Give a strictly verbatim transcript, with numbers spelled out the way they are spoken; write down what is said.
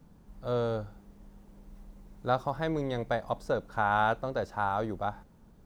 เออแล้วเขาให้มึงยังไป observe class ตั้งแต่เช้าอยู่ปะ